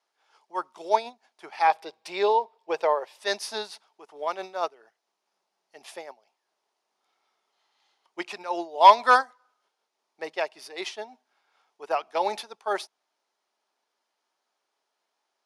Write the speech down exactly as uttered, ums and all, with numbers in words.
We're going to have to deal with our offenses with one another in family. We can no longer make accusation without going to the person